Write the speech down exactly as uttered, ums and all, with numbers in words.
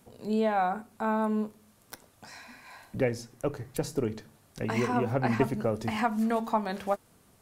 Yeah. Um, Guys, okay, just throw it. Uh, you, have, you're having I difficulty. Have, I have no comment what.